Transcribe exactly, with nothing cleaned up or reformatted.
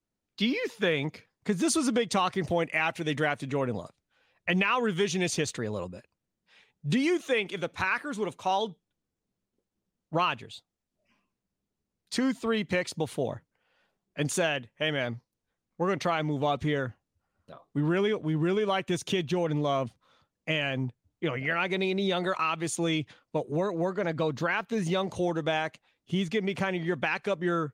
Do you think, because this was a big talking point after they drafted Jordan Love, and now revisionist history a little bit. Do you think if the Packers would have called Rodgers two, three picks before and said, hey, man, we're going to try and move up here. No. We really, we really like this kid, Jordan Love. And, you know, you're not getting any younger, obviously, but we're, we're going to go draft this young quarterback. He's going to be kind of your backup, your,